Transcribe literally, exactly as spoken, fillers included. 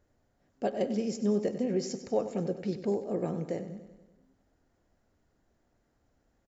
but at least know that there is support from the people around them.